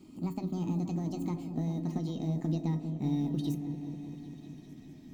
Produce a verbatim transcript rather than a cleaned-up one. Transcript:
Następnie do tego dziecka podchodzi kobieta, uścisk.